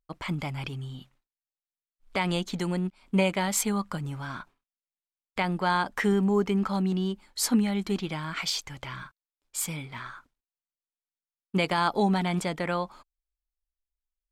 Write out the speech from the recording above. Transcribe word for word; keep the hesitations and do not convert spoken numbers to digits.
판단하리니 땅의 기둥은 내가 세웠거니와 땅과 그 모든 거민이 소멸되리라 하시도다. 셀라. 내가 오만한 자더러